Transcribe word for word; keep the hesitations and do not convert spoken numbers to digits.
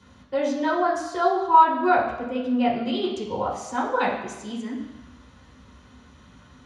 There's no one so hard worked but they can get leave to go off somewhere this season.